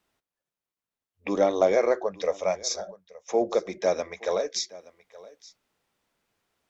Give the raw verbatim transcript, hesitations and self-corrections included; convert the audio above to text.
Durant la guerra contra França fou capità de Miquelets.